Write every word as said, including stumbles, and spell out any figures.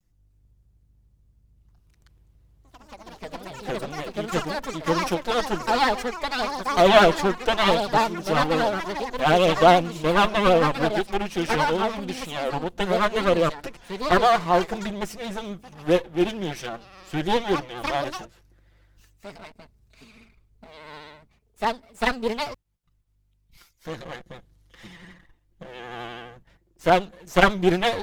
Yukarı çoktan atıldı. Ayağı çoktan ayakta. Ayağı çoktan ayakta. Yani ben neler neler yaptık. Raketleri uçuyor. Olur mu düşün ya. Robotta neler neler yaptık. Ama halkın bilmesine izin ve, verilmiyor şu an. Söyleyemiyorum ya maalesef. sen sen birine sen sen birine